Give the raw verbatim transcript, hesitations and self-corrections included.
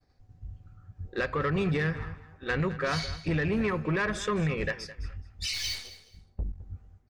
La coronilla, la nuca y la línea ocular son negras.